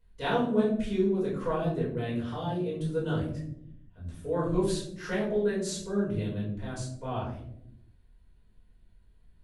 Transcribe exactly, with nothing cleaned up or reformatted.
Down went Pew with a cry that rang high into the night, and the four hoofs trampled and spurned him and passed by.